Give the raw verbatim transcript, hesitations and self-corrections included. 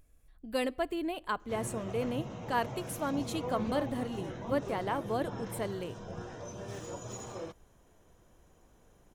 गणपतीने आपल्या सोंडेने कार्तिकस्वामीची कंबर धरली व त्याला वर उचलले.